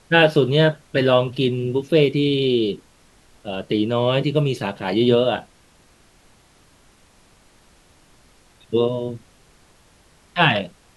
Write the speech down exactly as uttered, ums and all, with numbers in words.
ล่าสุดเนี่ยไปลองกินบุฟเฟ่ที่เอ่อตีน้อยที่ก็มีสาขาเยอะๆอ่ะโอ้ใช่